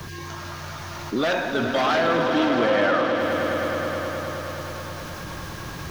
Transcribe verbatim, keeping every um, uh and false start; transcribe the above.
Let the buyer beware.